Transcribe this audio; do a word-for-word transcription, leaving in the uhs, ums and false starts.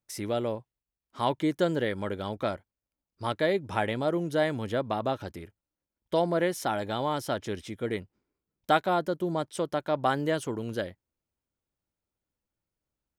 टॅक्सीवालो, हांव केतन रे, मडगांवकार. म्हाका एक भाडें मारूंक जाय म्हज्या बाबा खातीर. तो मरे साळगांवां आसा चर्चीकडेन. ताका आतां तूं मातसो ताका बांद्यां सोडूंक जाय.